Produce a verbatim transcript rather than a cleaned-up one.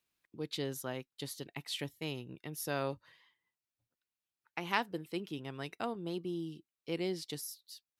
which is like just an extra thing. And so I have been thinking, I'm like, oh, maybe it is just